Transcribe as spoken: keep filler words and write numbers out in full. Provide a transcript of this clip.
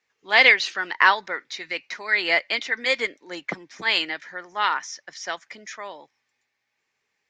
Letters from Albert to Victoria intermittently complain of her loss of self-control.